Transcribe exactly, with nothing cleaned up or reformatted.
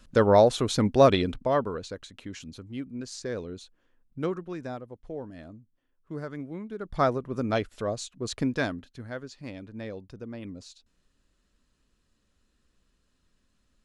There were also some bloody and barbarous executions of mutinous sailors, notably that of a poor man, who, having wounded a pilot with a knife thrust, was condemned to have his hand nailed to the mainmast.